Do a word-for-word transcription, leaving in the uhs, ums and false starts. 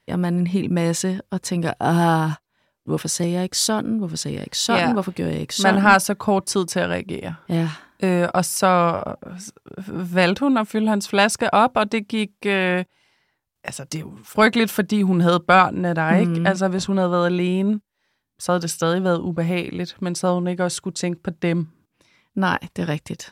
er man en hel masse og tænker, ah, hvorfor sagde jeg ikke sådan? Hvorfor sagde jeg ikke sådan? Ja. Hvorfor gjorde jeg ikke sådan? Man har så kort tid til at reagere. Ja. Øh, og så valgte hun at fylde hans flaske op, og det gik... Øh, altså, det er jo frygteligt, fordi hun havde børnene der, ikke? Mm. Altså, hvis hun havde været alene, så havde det stadig været ubehageligt, men så havde hun ikke også skulle tænke på dem. Nej, det er rigtigt.